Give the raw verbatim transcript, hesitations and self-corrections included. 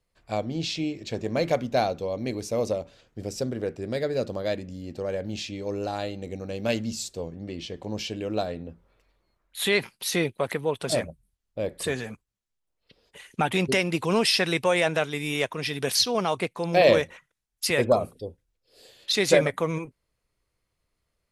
Amici, cioè ti è mai capitato, a me questa cosa mi fa sempre riflettere, ti è mai capitato magari di trovare amici online che non hai mai visto invece, conoscerli online? Sì, sì, qualche volta sì. Eh, Sì, ecco. sì. Ma tu intendi conoscerli poi e andarli di- a conoscere di persona o che comunque... Eh, Sì, ecco. esatto. Sì, sì, Cioè, mi è com-